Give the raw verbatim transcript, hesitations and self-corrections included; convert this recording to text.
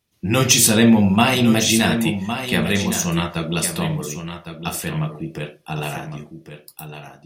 Non ci saremmo mai immaginati che avremmo suonato a Glastonbury, afferma Cooper alla radio.